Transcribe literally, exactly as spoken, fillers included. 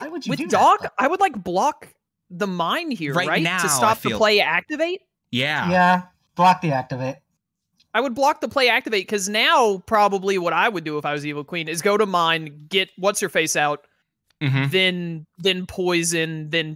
Why would you With do Doc, that? I would like block the mine here, right? right? Now, to stop feel... the play activate? Yeah. Yeah, block the activate. I would block the play activate because now probably what I would do if I was Evil Queen is go to mine, get what's your face out, mm-hmm. then then poison, then